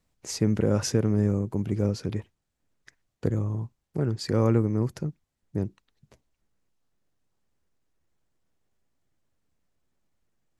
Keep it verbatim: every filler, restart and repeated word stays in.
siempre va a ser medio complicado salir. Pero bueno, si hago algo que me gusta, bien.